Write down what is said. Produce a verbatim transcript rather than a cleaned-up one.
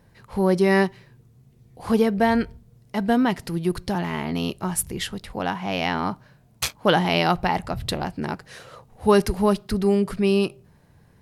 hogy, hogy ebben, ebben meg tudjuk találni azt is, hogy hol a helye a, hol a, helye a párkapcsolatnak. Hol, hogy tudunk mi